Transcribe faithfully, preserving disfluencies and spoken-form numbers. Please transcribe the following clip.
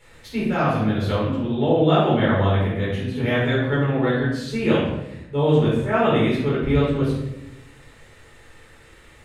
sixty thousand Minnesotans with low-level marijuana convictions to have their criminal records sealed. Those with felonies could appeal to a